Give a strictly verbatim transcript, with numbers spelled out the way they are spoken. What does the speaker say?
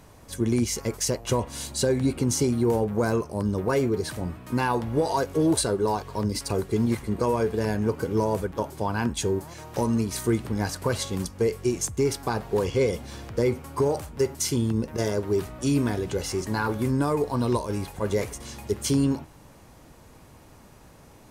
release, etc. So you can see you are well on the way with this one. Now what I also like on this token, you can go over there and look at lava dot financial on these frequently asked questions, but it's this bad boy here. They've got the team there with email addresses. Now you know on a lot of these projects the team